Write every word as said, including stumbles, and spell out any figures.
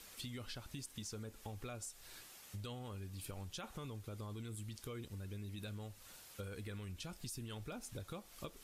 figures chartistes qui se mettent en place dans les différentes charts, hein. Donc là dans la dominance du Bitcoin on a bien évidemment euh, également une charte qui s'est mise en place, d'accord. Hop,